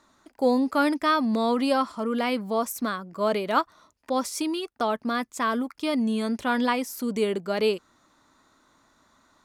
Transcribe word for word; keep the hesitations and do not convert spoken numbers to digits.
कोङ्कणका मौर्यहरूलाई वशमा गरेर पश्चिमी तटमा चालुक्य नियन्त्रणलाई सुदृढ गरे।